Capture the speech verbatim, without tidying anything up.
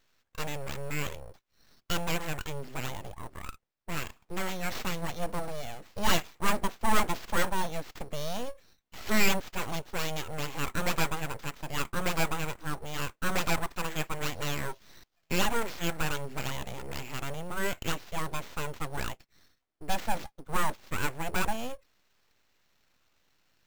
and in my mind, and not have anxiety over it. But now you're saying what you believe. Yes, well, before the struggle used to be constantly playing it in my head. Oh my God, they haven't texted yet. Oh my God, they haven't called me yet. Oh my God, what's going to happen right now? I don't have that anxiety in my head anymore. I feel this sense of like, this is growth for everybody.